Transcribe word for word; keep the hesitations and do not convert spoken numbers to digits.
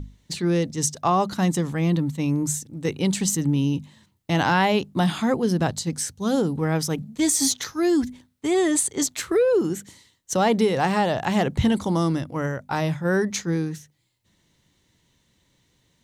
through it, just all kinds of random things that interested me. And I, my heart was about to explode where I was like, this is truth. This is truth. So I did. I had a, I had a pinnacle moment where I heard truth